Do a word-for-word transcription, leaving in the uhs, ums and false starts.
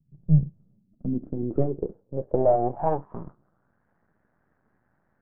in between Joseph, Mister Larry Harrison.